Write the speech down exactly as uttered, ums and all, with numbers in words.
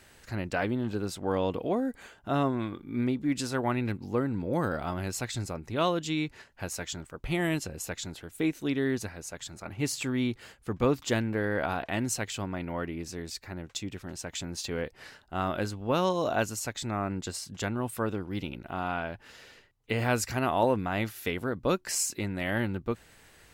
kind of diving into this world, or um, maybe you just are wanting to learn more. Um, it has sections on theology, it has sections for parents, it has sections for faith leaders, it has sections on history for both gender uh, and sexual minorities. There's kind of two different sections to it, uh, as well as a section on just general further reading. Uh, it has kind of all of my favorite books in there, and the book